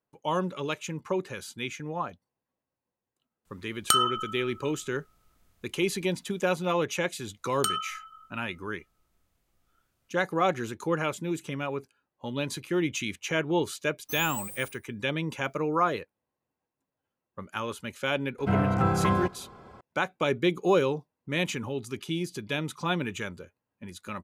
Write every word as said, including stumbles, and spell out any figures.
armed election protests nationwide. From David Sirota at the Daily Poster, the case against two thousand dollar checks is garbage, and I agree. Jack Rogers at Courthouse News came out with Homeland Security Chief Chad Wolf steps down after condemning Capitol riot. From Alice McFadden at Open Secrets, backed by Big Oil, Manchin holds the keys to Dems' climate agenda, and he's going to